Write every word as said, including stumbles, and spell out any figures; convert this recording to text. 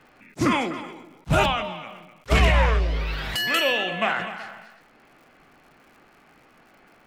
two, one, go! Little Mac.